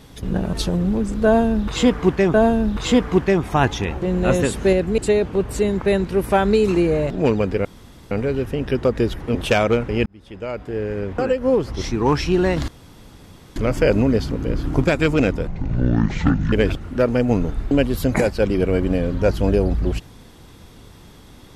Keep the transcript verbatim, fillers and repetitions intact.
Da, ce mulți, da. Ce putem, da. ce putem face? Ne Asta... permice puțin pentru familie. Mult mă deranjează, fiindcă toate înceară, erbicidate, are gust. Și roșiile? La fel, nu le stropesc. Cu piatră vânătă. Dar mai mult nu. Mergeți în piața liberă, mai bine dați un leu în plus.